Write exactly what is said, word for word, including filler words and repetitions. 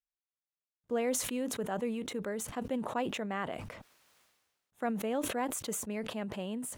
Blair's feuds with other YouTubers have been quite dramatic. From veiled threats to smear campaigns,